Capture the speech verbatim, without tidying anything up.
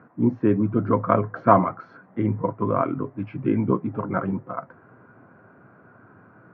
In seguito gioca al Xamax e in Portogallo, decidendo di tornare in patria.